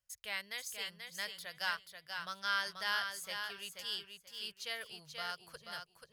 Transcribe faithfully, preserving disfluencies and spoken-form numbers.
ꯁ꯭ꯀꯦꯅꯔꯁꯤꯡ ꯅꯠꯇ꯭ꯔꯒ ꯃꯉꯥꯜꯗ security feature ꯎꯕ ꯈꯨꯠꯅ